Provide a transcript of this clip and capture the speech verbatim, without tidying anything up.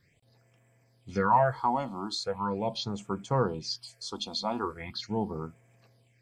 There are however several options for tourists, such as Idorvik's rover.